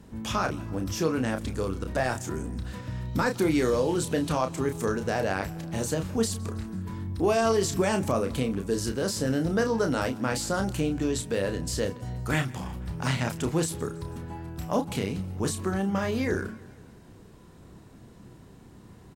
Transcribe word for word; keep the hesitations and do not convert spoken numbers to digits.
potty when children have to go to the bathroom. My three-year-old has been taught to refer to that act as a whisper. Well, his grandfather came to visit us, and in the middle of the night, my son came to his bed and said, "Grandpa, I have to whisper." "Okay, whisper in my ear."